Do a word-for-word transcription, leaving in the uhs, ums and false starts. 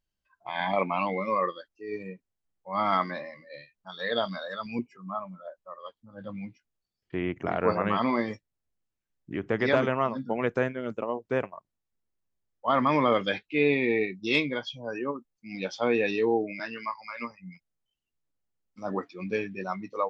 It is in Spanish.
Ah, hermano, bueno, la verdad es que joda, me, me, me alegra, me alegra mucho, hermano, me la, la verdad es que me alegra mucho. Sí, Y claro, pues, hermano. ¿Y hermano, eh, y usted qué tal, dígame, hermano? ¿Cómo coméntame. le está yendo en el trabajo a usted, hermano? Bueno, hermano, la verdad es que bien, gracias a Dios. Como ya sabes, ya llevo un año más o menos en la cuestión del del ámbito laboral.